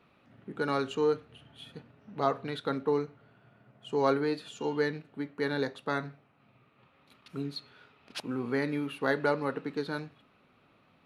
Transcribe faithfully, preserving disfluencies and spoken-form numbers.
You can also brightness control. So always show when quick panel expand, means when you swipe down notification,